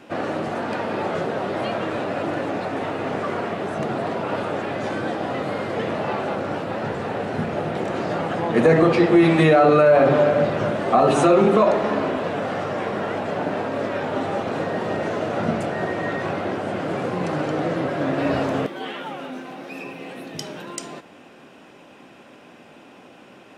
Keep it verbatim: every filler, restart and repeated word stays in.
Ed eccoci quindi al, al saluto.